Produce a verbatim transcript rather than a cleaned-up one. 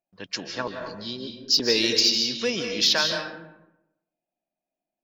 的主要原因即为其位于山